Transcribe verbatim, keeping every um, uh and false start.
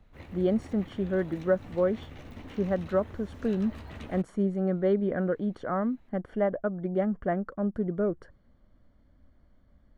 The instant she heard the gruff voice, she had dropped her spoon, and seizing a baby under each arm, had fled up the gangplank onto the boat.